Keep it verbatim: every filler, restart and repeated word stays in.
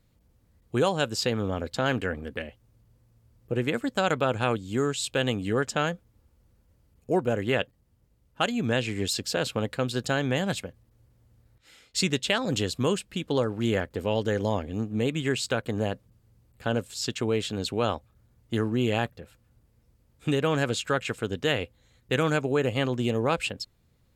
We all have the same amount of time during the day. But have you ever thought about how you're spending your time? Or better yet, how do you measure your success when it comes to time management? See, the challenge is most people are reactive all day long, and maybe you're stuck in that kind of situation as well. You're reactive. They don't have a structure for the day. They don't have a way to handle the interruptions.